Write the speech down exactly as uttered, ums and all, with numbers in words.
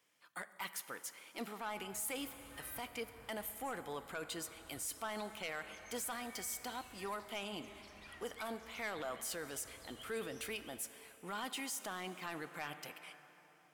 are experts in providing safe, effective, and affordable approaches in spinal care designed to stop your pain. With unparalleled service and proven treatments, Roger Stein Chiropractic